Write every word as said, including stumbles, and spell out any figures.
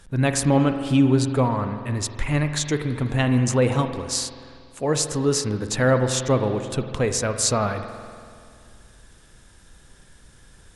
The next moment, he was gone, and his panic-stricken companions lay helpless, forced to listen to the terrible struggle which took place outside.